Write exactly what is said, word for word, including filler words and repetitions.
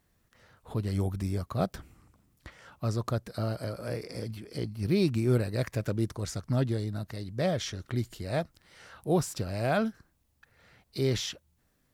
hogy a jogdíjakat, azokat a, a, egy, egy régi öregek, tehát a bitkorszak nagyjainak egy belső klikje osztja el, és